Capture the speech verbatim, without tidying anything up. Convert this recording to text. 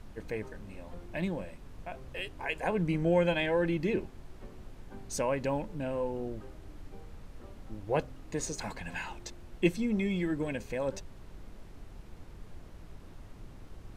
your favorite meal. Anyway, I, I, that would be more than I already do. So I don't know what this is talking about. If you knew you were going to fail it,